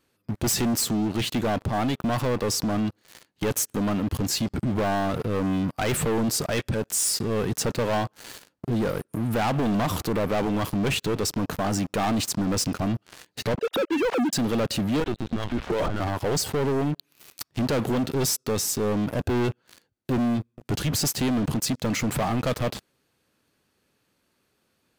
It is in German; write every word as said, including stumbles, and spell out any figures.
bis hin zu richtiger Panikmache, dass man jetzt, wenn man im Prinzip über ähm, iPhones, iPads äh, et cetera ja, Werbung macht oder Werbung machen möchte, dass man quasi gar nichts mehr messen kann. Ich glaube, das ist auch ein bisschen relativiert, das ist nach wie vor eine Herausforderung. Hintergrund ist, dass ähm, Apple im Betriebssystem im Prinzip dann schon verankert hat,